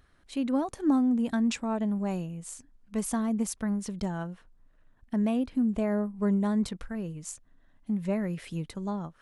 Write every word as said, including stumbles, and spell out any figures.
She dwelt among the untrodden ways, beside the springs of Dove, a maid whom there were none to praise, and very few to love.